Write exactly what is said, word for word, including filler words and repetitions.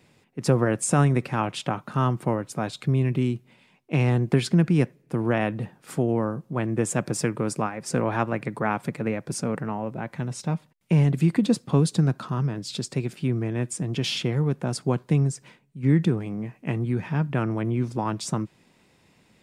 It's over at sellingthecouch.com forward slash community. And there's going to be a thread for when this episode goes live. So it'll have like a graphic of the episode and all of that kind of stuff. And if you could just post in the comments, just take a few minutes and just share with us what things you're doing and you have done when you've launched something.